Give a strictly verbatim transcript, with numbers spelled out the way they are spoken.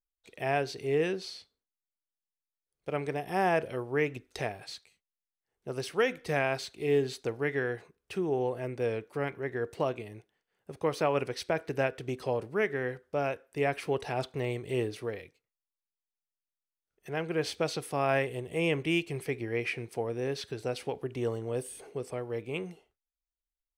as is, but I'm going to add a rig task. Now this rig task is the rigger tool and the grunt rigger plugin. Of course, I would have expected that to be called rigger, but the actual task name is rig. And I'm going to specify an A M D configuration for this because that's what we're dealing with with our rigging.